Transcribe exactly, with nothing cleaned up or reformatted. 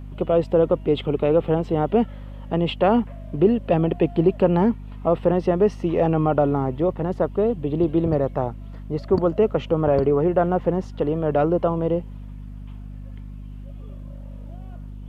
आपके पास इस तरह का पेज खुल जाएगा फ्रेंड्स। यहाँ पे इंस्टा बिल पेमेंट पे क्लिक करना है और फ्रेंड्स यहाँ पे सी ए नंबर डालना है जो फ्रेंड्स आपके बिजली बिल में रहता है, जिसको बोलते हैं कस्टमर आईडी, वही डालना फ्रेंड्स। चलिए मैं डाल देता हूँ मेरे।